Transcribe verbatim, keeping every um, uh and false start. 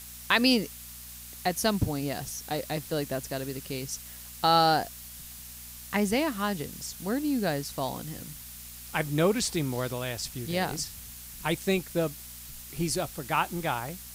I mean, at some point, yes. I, I feel like that's got to be the case. Uh, Isaiah Hodgins, where do you guys fall on him? I've noticed him more the last few days. Yeah. I think the he's a forgotten guy.